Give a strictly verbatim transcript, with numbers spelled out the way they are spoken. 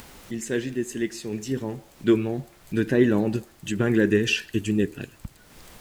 Il s'agit des sélections d'Iran, d'Oman, de Thaïlande, du Bangladesh et du Népal.